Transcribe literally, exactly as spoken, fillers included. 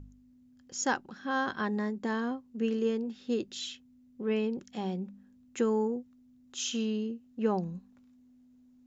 Subhas Anandan, William H. Read and Chow Chee Yong.